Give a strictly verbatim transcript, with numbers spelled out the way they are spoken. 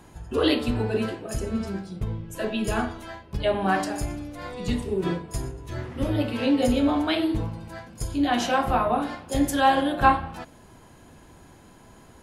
dole ki kokari ki kwace mijinki saboda yan mata ki ji tsoro. Dole ki ringa neman mai kina shafawa dan turarruka